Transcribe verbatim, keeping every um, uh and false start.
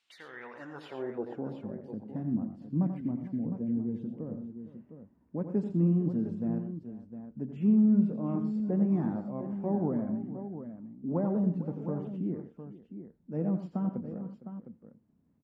material in the cerebral cortex at ten months, much, much more than there is at birth. What this means is that the genes are spinning out, are programming well into the first year. They don't stop at birth.